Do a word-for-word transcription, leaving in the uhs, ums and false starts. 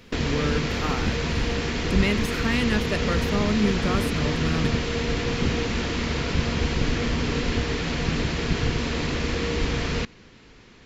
Word high. Demand was high enough that Bartholomew Gosnold went on a